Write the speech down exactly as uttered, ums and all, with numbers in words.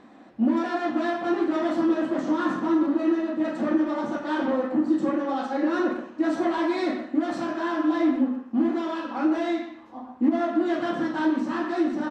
मरेर गए पनि जबसम्म यसको श्वास बन्द हुँदैन यो देश छोड्नेवाला सरकार भयो, खुसी छोड्नेवाला छैनन्। त्यसको लागि यो सरकारलाई मुर्दाबाद भन्दै यो दुई हजार सैँतालिस सालकै